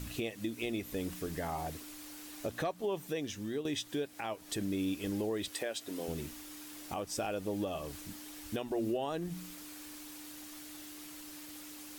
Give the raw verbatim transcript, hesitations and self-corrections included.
can't do anything for God. A couple of things really stood out to me in Lori's testimony outside of the love. Number one,